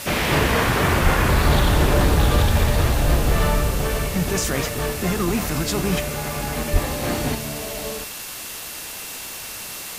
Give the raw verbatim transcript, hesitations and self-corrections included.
At this rate, the Hidden Leaf Village will be...